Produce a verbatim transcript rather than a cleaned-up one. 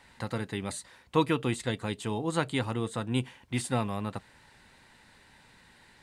立たれています東京都医師会会長尾崎治夫さんにリスナーのあなた